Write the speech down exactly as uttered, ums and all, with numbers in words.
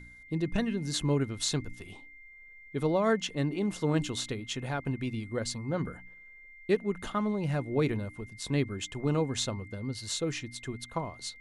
Independent of this motive of sympathy, if a large and influential state should happen to be the aggressing member, it would commonly have weight enough with its neighbors to win over some of them as associates to its cause.